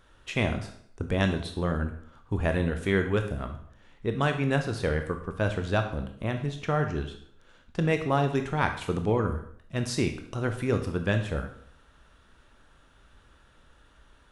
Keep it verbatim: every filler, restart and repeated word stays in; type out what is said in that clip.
Chance, the bandits learned who had interfered with them, it might be necessary for Professor Zepplin and his charges to make lively tracks for the border and seek other fields of adventure.